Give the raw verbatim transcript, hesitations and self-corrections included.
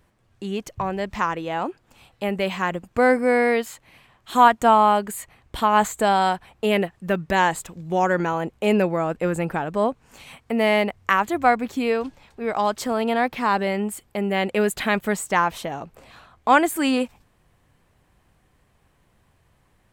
eat on the patio, and they had burgers, hot dogs, pasta, and the best watermelon in the world. It was incredible. And then after barbecue, we were all chilling in our cabins, and then it was time for a staff show. Honestly,